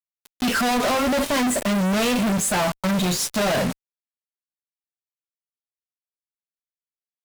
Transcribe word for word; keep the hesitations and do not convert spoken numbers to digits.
He called over the fence and made himself understood.